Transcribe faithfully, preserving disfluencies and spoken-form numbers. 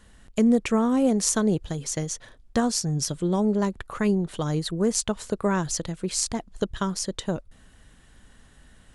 In the dry and sunny places, dozens of long-legged crane flies whizzed off the grass at every step the passer took.